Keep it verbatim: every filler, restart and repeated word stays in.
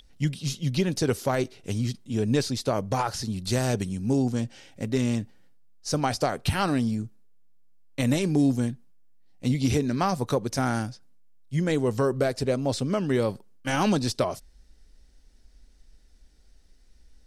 You you get into the fight and you you initially start boxing, you jab and you moving, and then somebody start countering you and they moving and you get hit in the mouth a couple of times. You may revert back to that muscle memory of, man, I'm gonna just start.